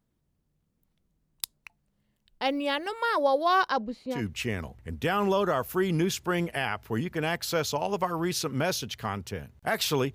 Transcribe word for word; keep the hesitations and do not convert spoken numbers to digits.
YouTube channel and download our free NewSpring app where you can access all of our recent message content. Actually,